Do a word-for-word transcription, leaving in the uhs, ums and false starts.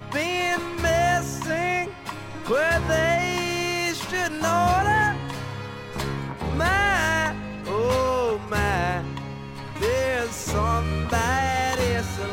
Being missing where they should know that. My, oh my, there's somebody